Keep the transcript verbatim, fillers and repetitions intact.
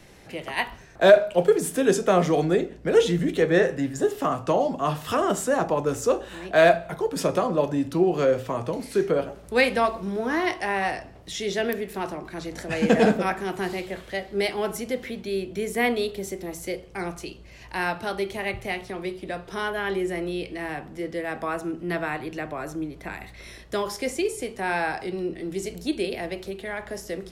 Pirate. Euh, on peut visiter le site en journée, mais là, j'ai vu qu'il y avait des visites fantômes en français à part de ça. Oui. Euh, à quoi on peut s'attendre lors des tours euh, fantômes? C'est épeurant? Oui, donc moi, euh, j'ai jamais vu de fantôme quand j'ai travaillé là en tant qu'interprète, mais on dit depuis des, des années que c'est un site hanté euh, par des caractères qui ont vécu là pendant les années euh, de, de la base navale et de la base militaire. Donc, ce que c'est, c'est euh, une, une visite guidée avec quelqu'un en costume qui